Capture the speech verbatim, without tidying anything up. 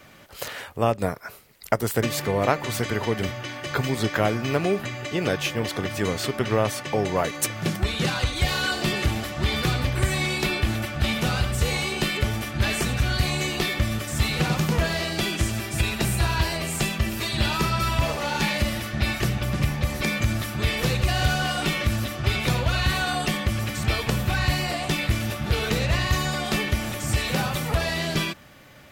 Ладно, от исторического ракурса переходим к музыкальному и начнем с коллектива Supergrass All Right.